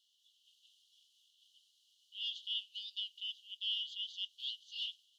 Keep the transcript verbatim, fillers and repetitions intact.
Last night around there two, three days, he said, Betsy,